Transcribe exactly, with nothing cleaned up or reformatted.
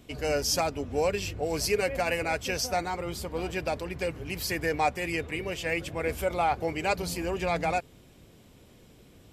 Sadu Gorj, o uzină care în acest an n-am reușit să produce datorită lipsei de materie primă și aici mă refer la combinatul siderurgic la Galați.